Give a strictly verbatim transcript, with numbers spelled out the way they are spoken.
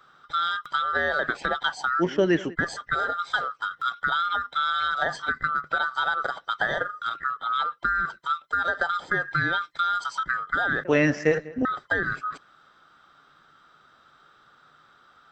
Uso de su pueden ser